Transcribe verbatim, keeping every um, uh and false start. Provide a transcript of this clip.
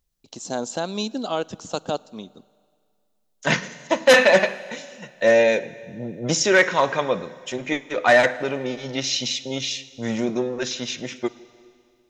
Peki sen sen miydin, artık sakat mıydın? Ee, bir süre kalkamadım. Çünkü ayaklarım iyice şişmiş, vücudum da şişmiş.